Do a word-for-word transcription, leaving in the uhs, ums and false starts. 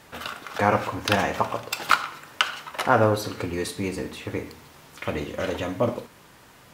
كهربكم ثنائي فقط. هذا هو سلك اليو اس بي زي ما انتم شايفين، خليه على جنب برضو.